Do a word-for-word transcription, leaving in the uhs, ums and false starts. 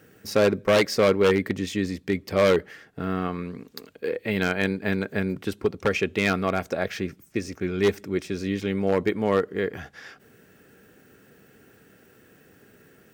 say the brake side where he could just use his big toe, um, you know, and, and, and just put the pressure down, not have to actually physically lift, which is usually more a bit more. Uh,